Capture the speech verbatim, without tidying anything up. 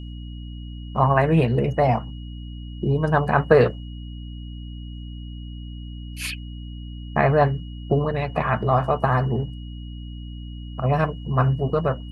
มองอะไรไม่เห็นเลยแสบทีนี้มันทำการเสิร์ฟใช่เพื่อนฟุ้งไปในอากาศลอยเข้าตากูมันก็ทำมันกูก็แบบ